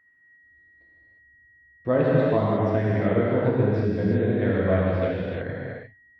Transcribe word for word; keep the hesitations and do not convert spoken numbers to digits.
Bryce responded saying the article had been submitted in error by the secretary.